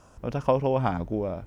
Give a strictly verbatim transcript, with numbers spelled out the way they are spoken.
แล้วถ้าเขาโทรหากูอะ